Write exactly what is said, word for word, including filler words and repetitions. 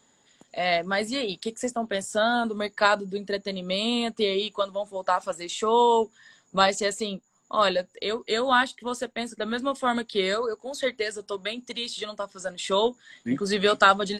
É, mas e aí? O que, que vocês estão pensando? O mercado do entretenimento? E aí, quando vão voltar a fazer show? Vai ser assim... Olha, eu, eu acho que você pensa da mesma forma que eu. Eu, com certeza, estou bem triste de não estar fazendo show. Sim. Inclusive, eu estava de